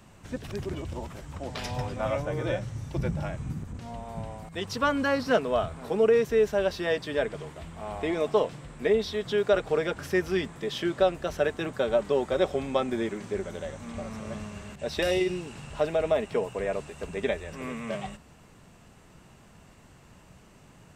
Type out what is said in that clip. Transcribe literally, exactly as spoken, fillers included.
でテーブルをこう流すだけでこう絶対入る。で一番大事なのはこの冷静さが試合中にあるかどうかっていうのと、練習中からこれが癖づいて習慣化されてるかがどうかで本番で出る出るか出ないかってことなんですよね。試合始まる前に今日はこれやろうって言ってもできないじゃないですか絶対。